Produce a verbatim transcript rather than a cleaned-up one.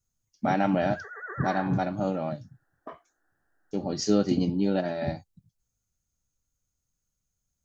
ba năm rồi á, ba năm ba năm hơn rồi. Chung hồi xưa thì nhìn như là